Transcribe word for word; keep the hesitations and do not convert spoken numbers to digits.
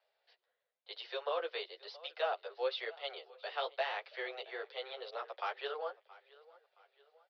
Did you feel motivated to speak up and voice your opinion, but held back, fearing that your opinion is not the popular one?